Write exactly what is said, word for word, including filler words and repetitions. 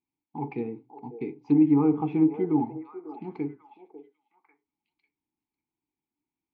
OK, OK. Celui qui va le cracher le plus loin. OK.